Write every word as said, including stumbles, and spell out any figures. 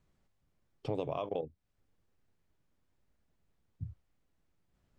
정답 악어.